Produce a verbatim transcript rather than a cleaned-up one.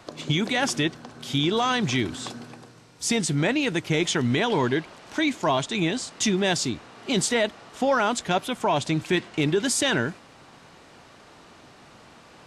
You guessed it, key lime juice. Since many of the cakes are mail-ordered, pre-frosting is too messy. Instead, four ounce cups of frosting fit into the center